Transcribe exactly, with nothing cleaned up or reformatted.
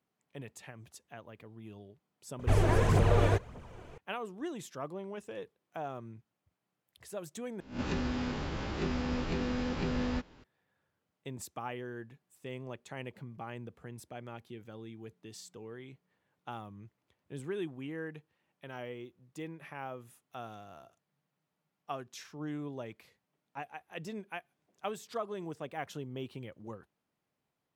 an attempt at like a real somebody. And I was really struggling with it um, because I was doing the inspired thing, like trying to combine The Prince by Machiavelli with this story. Um, it was really weird, and I didn't have uh, a true like I, I, I didn't I, I was struggling with like actually making it work.